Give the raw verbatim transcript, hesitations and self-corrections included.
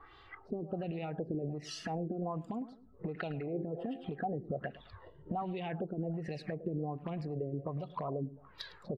So for that we have to select this seventy node points, click on delete option, click on X button. Now we have to connect these respective node points with the help of the column. So